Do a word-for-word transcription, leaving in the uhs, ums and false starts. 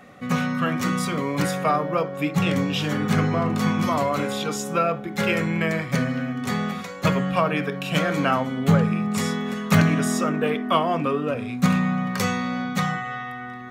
Crank the tunes, fire up the engine. Come on, come on, it's just the beginning of a party that cannot wait. I need a Sunday on the lake.